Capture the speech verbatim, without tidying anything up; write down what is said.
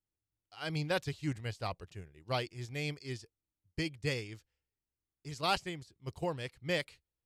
I mean, that's a huge missed opportunity, right? His name is Big Dave. His last name's McCormick, Mick.